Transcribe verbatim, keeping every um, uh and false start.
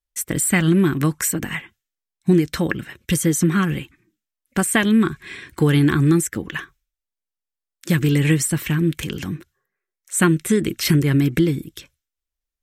Syster Selma var också där. Hon är tolv, precis som Harry. Fast Selma går i en annan skola. Jag ville rusa fram till dem. Samtidigt kände jag mig blyg.